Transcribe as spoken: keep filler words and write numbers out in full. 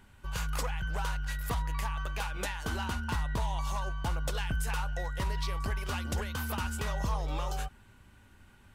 Crack rock, fuck a cop, I got Matlock. I ball hoe on a black top or in the gym pretty like Rick Fox, no homo.